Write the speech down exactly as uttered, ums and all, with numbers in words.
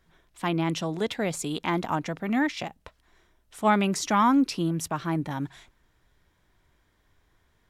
financial literacy, and entrepreneurship, forming strong teams behind them.